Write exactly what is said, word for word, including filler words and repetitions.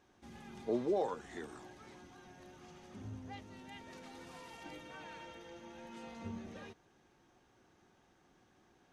A war hero.